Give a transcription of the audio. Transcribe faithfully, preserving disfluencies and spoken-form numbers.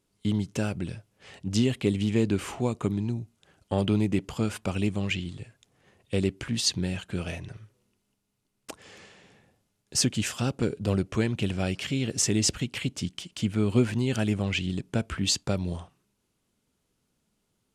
imitable, dire qu'elle vivait de foi comme nous, en donner des preuves par l'Évangile. Elle est plus mère que reine. Ce qui frappe dans le poème qu'elle va écrire, c'est l'esprit critique qui veut revenir à l'Évangile, pas plus, pas moins.